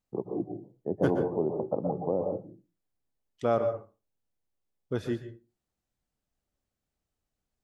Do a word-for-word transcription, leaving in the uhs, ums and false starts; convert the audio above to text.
pero pues, es algo que puede pasar muy fácil. Claro, pues sí.